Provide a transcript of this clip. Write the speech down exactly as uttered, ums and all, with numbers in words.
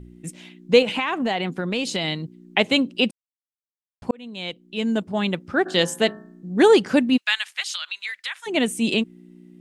They have that information. I think it's putting it in the point of purchase that really could be beneficial. I mean, you're definitely going to see